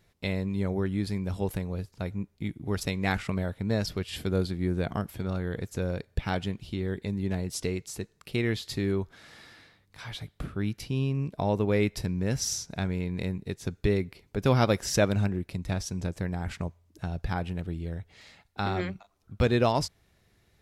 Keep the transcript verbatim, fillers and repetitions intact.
And, you know, we're using the whole thing with, like, we're saying National American Miss, which for those of you that aren't familiar, it's a pageant here in the United States that caters to, gosh, like preteen all the way to Miss. I mean, and it's a big, but they'll have like seven hundred contestants at their national uh, pageant every year. Um, mm-hmm. But it also